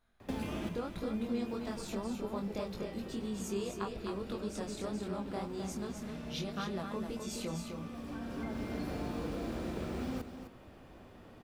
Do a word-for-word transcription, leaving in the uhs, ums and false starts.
D'autres numérotations pourront être utilisées après autorisation de l'organisme gérant la compétition.